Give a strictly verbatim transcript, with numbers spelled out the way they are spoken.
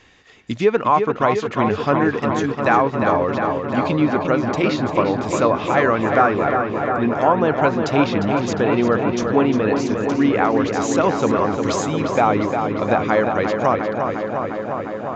If you have an offer price between one hundred dollars and two thousand dollars, you can use a presentation funnel to sell it higher on your value ladder. In an online presentation, you can spend anywhere from twenty minutes to three hours to sell someone on the perceived value of that higher priced product.